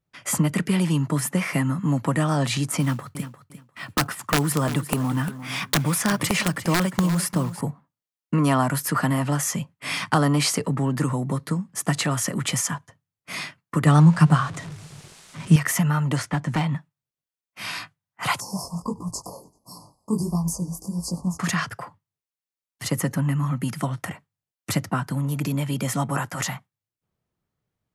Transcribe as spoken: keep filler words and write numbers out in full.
S netrpělivým povzdechem mu podala lžíci na boty. Pak vklouzla do kimona a bosá přišla k toaletnímu stolku. Měla rozcuchané vlasy, ale než si obul druhou botu, stačila se učesat. Podala mu kabát. Jak se mám dostat ven? Raději chvilku počkej. Podívám se, jestli je všechno v pořádku. Přece to nemohl být Walter. Před pátou nikdy nevyjde z laboratoře.